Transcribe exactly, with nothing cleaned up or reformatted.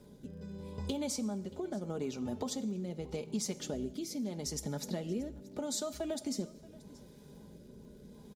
Είναι σημαντικό να γνωρίζουμε πώς ερμηνεύεται η σεξουαλική συνένεση στην Αυστραλία προς όφελος της